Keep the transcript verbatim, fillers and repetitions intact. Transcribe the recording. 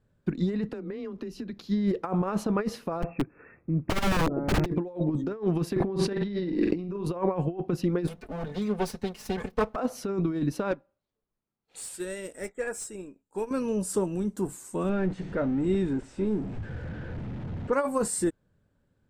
E ele também é um tecido que amassa mais fácil. Então, por exemplo, o algodão, você consegue ainda usar uma roupa assim, mas o linho você tem que sempre estar tá passando ele, sabe? Sim, é que assim, como eu não sou muito fã de camisa, assim, pra você